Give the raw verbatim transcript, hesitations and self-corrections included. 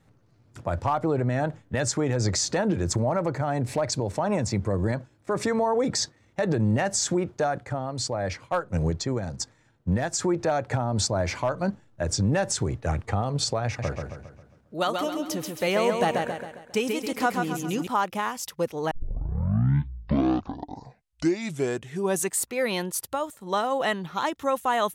By popular demand, NetSuite has extended its one-of-a-kind flexible financing program for a few more weeks. Head to netsuite.com slash Hartman with two N's. netsuite.com slash Hartman. That's netsuite.com slash Hartman. Welcome, Welcome to, to Fail Better, Better. David, David Duchovny's new podcast with Le- David, who has experienced both low and high-profile